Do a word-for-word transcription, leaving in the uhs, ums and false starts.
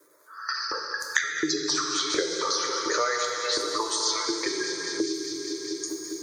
Können Sie zusichern, dass Frankreich nicht bloß Zeit gewesen ist?